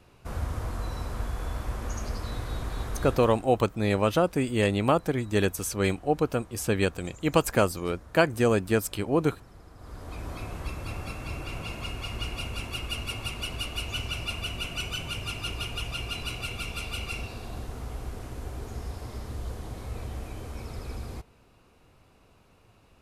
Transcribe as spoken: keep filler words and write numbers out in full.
в котором опытные вожатые и аниматоры делятся своим опытом и советами и подсказывают, как делать детский отдых